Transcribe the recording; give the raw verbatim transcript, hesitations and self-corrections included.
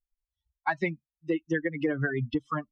I think they, they're going to get a very different